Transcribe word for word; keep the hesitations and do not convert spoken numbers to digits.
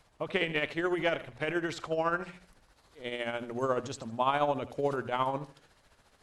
Okay, Nick, here we got a competitor's corn, and we're just a mile and a quarter down